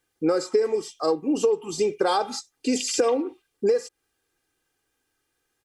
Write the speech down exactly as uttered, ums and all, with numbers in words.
nós temos alguns outros entraves que são necessários.